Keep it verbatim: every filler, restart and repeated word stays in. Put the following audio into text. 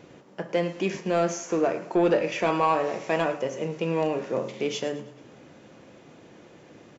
attentiveness to like go the extra mile and like find out if there's anything wrong with your patient.